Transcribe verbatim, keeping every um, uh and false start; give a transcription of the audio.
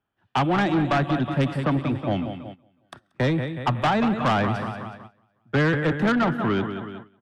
I want to invite you to take something home. Okay? Abide in Christ, bear eternal fruit,